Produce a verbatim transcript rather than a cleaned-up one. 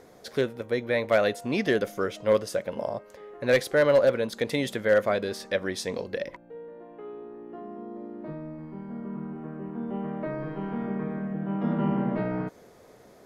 It's clear that the Big Bang violates neither the first nor the second law, and that experimental evidence continues to verify this every single day.